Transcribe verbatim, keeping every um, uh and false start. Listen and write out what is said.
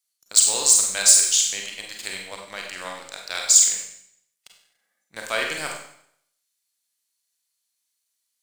as well as the message maybe indicating what might be wrong with that data stream. And if I even have